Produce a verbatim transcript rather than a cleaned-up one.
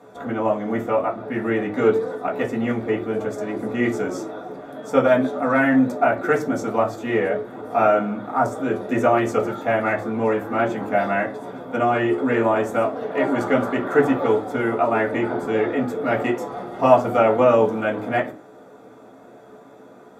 coming along, and we thought that would be really good at getting young people interested in computers. So then around uh, Christmas of last year, um, as the design sort of came out and more information came out, then I realised that it was going to be critical to allow people to make it part of their world and then connect